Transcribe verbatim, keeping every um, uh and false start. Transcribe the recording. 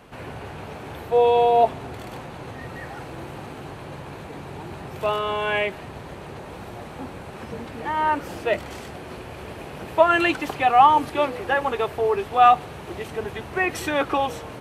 four, five, and six. And finally, just get our arms going, because they want to go forward as well. We're just going to do big circles